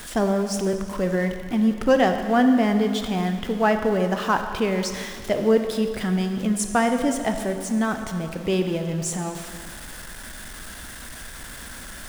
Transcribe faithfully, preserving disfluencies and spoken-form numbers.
Fellow's lip quivered, and he put up one bandaged hand to wipe away the hot tears that would keep coming in spite of his efforts not to make a baby of himself.